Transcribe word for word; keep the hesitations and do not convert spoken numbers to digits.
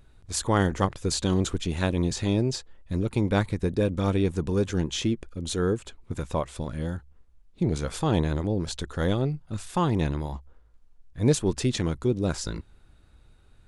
The squire dropped the stones which he had in his hands, and looking back at the dead body of the belligerent sheep, observed, with a thoughtful air, "He was a fine animal, Mister Crayon, a fine animal, and this will teach him a good lesson."